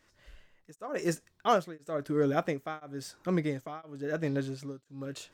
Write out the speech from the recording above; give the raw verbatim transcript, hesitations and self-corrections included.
It started. It's honestly it started too early. I think five is. I'm again five was. Just, I think that's just a little too much.